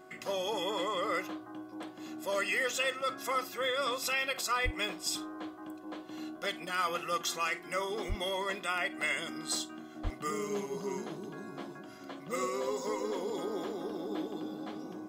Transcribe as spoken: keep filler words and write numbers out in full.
port. For years they looked for thrills and excitements, but now it looks like no more indictments. Boo-hoo, boo-hoo.